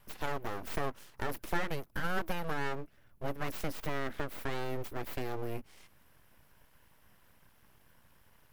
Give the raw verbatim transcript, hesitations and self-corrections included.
so good. So I was planning all day long with my sister, her friends, my family.